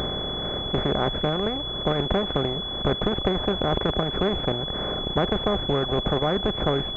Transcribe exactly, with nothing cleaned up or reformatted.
If you accidentally or intentionally put two spaces after punctuation, Microsoft Word will provide the choice